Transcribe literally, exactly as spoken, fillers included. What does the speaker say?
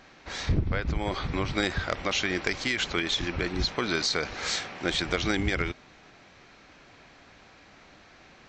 Поэтому нужны отношения такие, что если тебя не используется, значит, должны меры